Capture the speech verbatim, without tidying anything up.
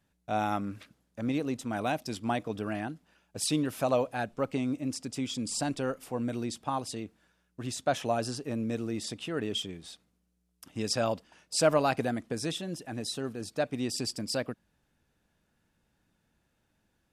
Um, immediately to my left is Michael Duran, a senior fellow at Brookings Institution's Center for Middle East Policy, where he specializes in Middle East security issues. He has held several academic positions and has served as Deputy Assistant Secretary